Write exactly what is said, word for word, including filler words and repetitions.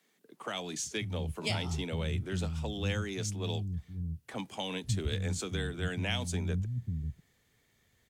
Crowley Signal from yeah. nineteen oh eight. There's a hilarious little component to it. And so they're they're announcing that